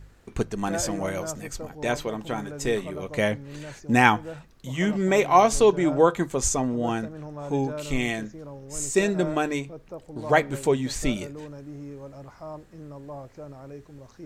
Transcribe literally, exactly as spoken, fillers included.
put the money somewhere else next month. That's what I'm trying to tell you, okay? Now, you may also be working for someone who can send the money right before you see it.